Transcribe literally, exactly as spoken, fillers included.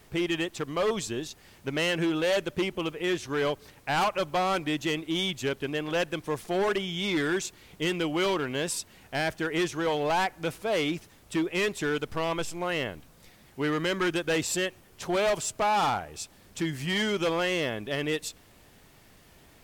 repeated it to Moses, the man who led the people of Israel out of bondage in Egypt and then led them for forty years in the wilderness after Israel lacked the faith to enter the promised land. We remember that they sent twelve spies to view the land and its